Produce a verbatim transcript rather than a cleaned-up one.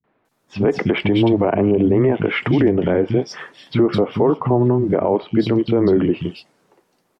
Zweckbestimmung war eine längere Studienreise zur Vervollkommnung der Ausbildung zu ermöglichen.